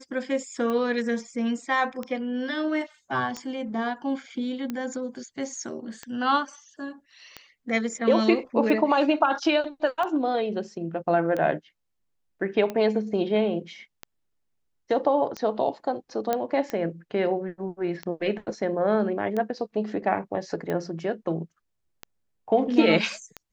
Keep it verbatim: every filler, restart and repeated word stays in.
professores, assim, sabe, porque não é fácil lidar com o filho das outras pessoas. Nossa, deve ser Eu uma fico, eu loucura. fico mais empatia das mães, assim, pra falar a verdade. Porque eu penso assim, gente, se eu tô, se eu tô ficando, se eu tô enlouquecendo, porque eu vivo isso no meio da semana, imagina a pessoa que tem que ficar com essa criança o dia todo. Como que é? Nossa.